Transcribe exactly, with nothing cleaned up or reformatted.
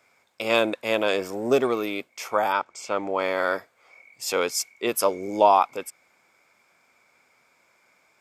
and Anna is literally trapped somewhere. So it's it's a lot that's